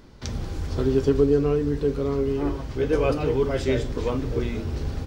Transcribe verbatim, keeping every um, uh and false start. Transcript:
ਸਾਡੀ ਜਥੇਬੰਦੀਆਂ ਨਾਲ ਹੀ ਮੀਟਿੰਗ ਕਰਾਂਗੇ। ਇਹਦੇ ਵਾਸਤੇ ਹੋਰ ਵਿਸ਼ੇਸ਼ ਪ੍ਰਬੰਧ ਕੋਈ